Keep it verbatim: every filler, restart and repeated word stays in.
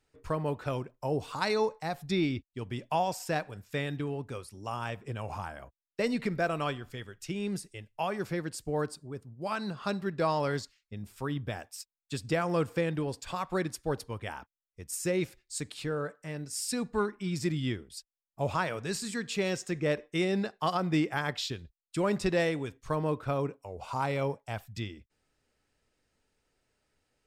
promo code Ohio F D, you'll be all set when FanDuel goes live in Ohio. Then you can bet on all your favorite teams in all your favorite sports with one hundred dollars in free bets. Just download FanDuel's top-rated sportsbook app. It's safe, secure, and super easy to use. Ohio, this is your chance to get in on the action. Join today with promo code Ohio F D.